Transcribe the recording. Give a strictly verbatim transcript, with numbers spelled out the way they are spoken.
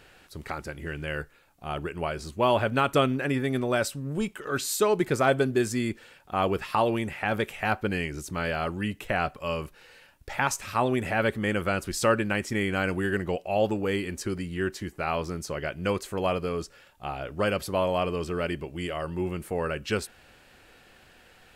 some content here and there. Uh, written wise as well. Have not done anything in the last week or so because I've been busy uh, with Halloween Havoc Happenings. It's my uh, recap of past Halloween Havoc main events. We started in nineteen eighty-nine and we we're going to go all the way into the year two thousand. So I got notes for a lot of those, uh, write-ups about a lot of those already, but we are moving forward. I just